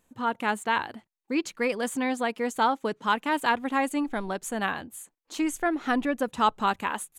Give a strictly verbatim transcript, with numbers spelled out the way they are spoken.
Podcast ad. Reach great listeners like yourself with podcast advertising from Libsyn Ads. Choose from hundreds of top podcasts